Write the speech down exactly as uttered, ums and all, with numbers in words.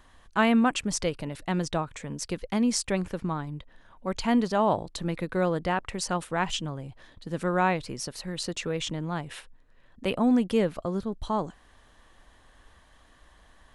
I am much mistaken if Emma's doctrines give any strength of mind, or tend at all to make a girl adapt herself rationally to the varieties of her situation in life. They only give a little polish.